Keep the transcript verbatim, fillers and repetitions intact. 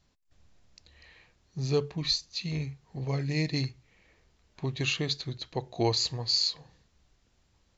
запусти валерий путешествует по космосу